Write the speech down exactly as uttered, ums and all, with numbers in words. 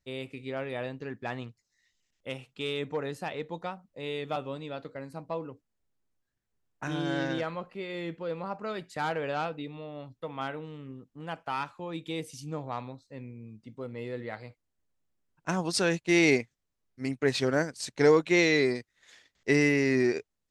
eh, que quiero agregar dentro del planning es que por esa época eh, Bad Bunny va a tocar en San Paulo. Y Ah, digamos que podemos aprovechar, ¿verdad? Digamos, tomar un, un atajo y que sí, sí nos vamos en tipo de medio del viaje. ah, vos sabés que me impresiona. s- Creo que eh,